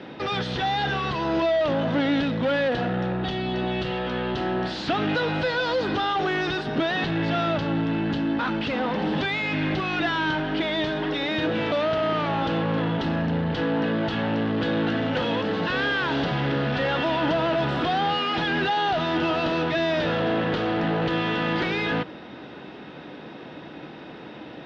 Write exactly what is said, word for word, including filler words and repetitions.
A shadow of regret. Something fills my weirdest picture. I can't think what I can give her. No, I never wanna fall in love again.